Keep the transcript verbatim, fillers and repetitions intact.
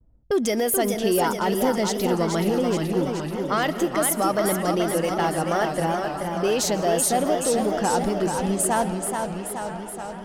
ಜನಸಂಖ್ಯೆಯ ಅರ್ಧದಷ್ಟಿರುವ ಮಹಿಳೆಯರಿಗೂ ಆರ್ಥಿಕ ಸ್ವಾವಲಂಬನೆ ದೊರೆತಾಗ ಮಾತ್ರ ದೇಶದ ಸರ್ವತೋಮುಖ ಅಭಿವೃದ್ಧಿ ಸಾಧ್ಯ.